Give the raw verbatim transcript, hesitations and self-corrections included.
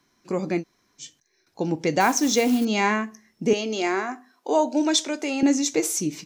micro-organismos, como pedaços de R N A, D N A ou algumas proteínas específicas.